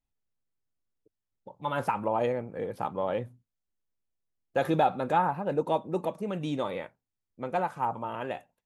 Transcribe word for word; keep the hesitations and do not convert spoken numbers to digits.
ประมาณสามร้อยกันเออสามร้อยแต่คือแบบมันก็ถ้าเกิดลูกกอล์ฟลูกกอล์ฟที่มันดีหน่อยอ่ะมันก็ราคาประมาณนั้นแหละ